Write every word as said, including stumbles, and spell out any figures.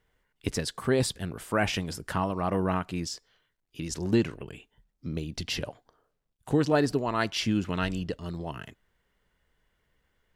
It's as crisp and refreshing as the Colorado Rockies. It is literally made to chill. Coors Light is the one I choose when I need to unwind.